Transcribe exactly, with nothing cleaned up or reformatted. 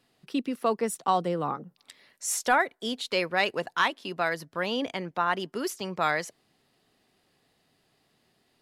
keep you focused all day long. Start each day right with I Q Bar's brain and body boosting bars.